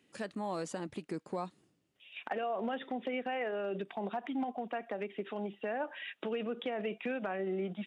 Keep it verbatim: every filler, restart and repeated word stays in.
Concrètement, ça implique quoi ? Alors moi je conseillerais euh, de prendre rapidement contact avec ces fournisseurs pour évoquer avec eux bah, les